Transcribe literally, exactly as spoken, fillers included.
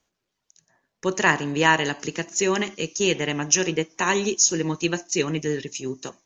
Potrà rinviare l'applicazione e chiedere maggiori dettagli sulle motivazioni del rifiuto.